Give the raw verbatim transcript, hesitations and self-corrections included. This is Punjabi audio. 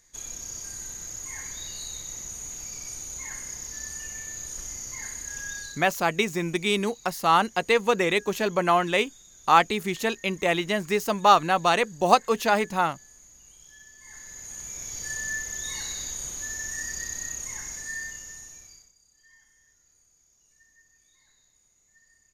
ਮੈਂ ਸਾਡੀ ਜ਼ਿੰਦਗੀ ਨੂੰ ਅਸਾਨ ਅਤੇ ਵਧੇਰੇ ਕੁਸ਼ਲ ਬਣਾਉਣ ਲਈ ਆਰਟੀਫਿਸ਼ੀਅਲ ਇੰਟੈਲੀਜੈਂਸ ਦੀ ਸੰਭਾਵਨਾ ਬਾਰੇ ਬਹੁਤ ਉਤਸ਼ਾਹਿਤ ਹਾਂ।